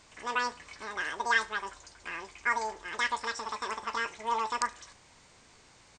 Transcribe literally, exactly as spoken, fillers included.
membranes and uh, the B I rifles. Um, all the uh, adapters, connections, which I sent with it to hook it out. It's really, really simple.